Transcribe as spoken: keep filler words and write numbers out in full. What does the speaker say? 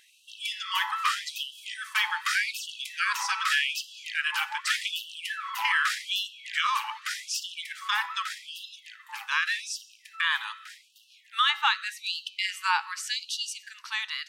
In the microphones will your favorite banks in the last seven days added up and taking care will go banks. Fact number one, and that is Anna. My fact this week is that researchers have concluded